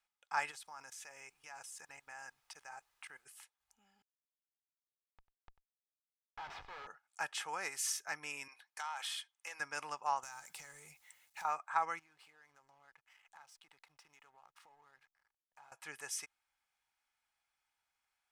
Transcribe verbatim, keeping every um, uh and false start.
I just want to say yes and amen to that truth. Mm. As for a choice, I mean, gosh, in the middle of all that, Carrie, how how are you hearing the Lord ask you to continue to walk forward uh, through this season?